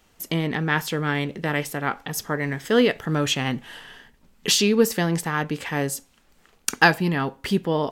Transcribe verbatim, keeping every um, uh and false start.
in a mastermind that I set up as part of an affiliate promotion. She was feeling sad because of, you know, people